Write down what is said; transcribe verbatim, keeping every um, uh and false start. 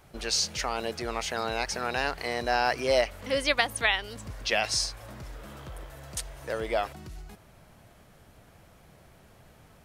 I'm just trying to do an Australian accent right now, and uh, yeah. Who's your best friend? Jess. There we go.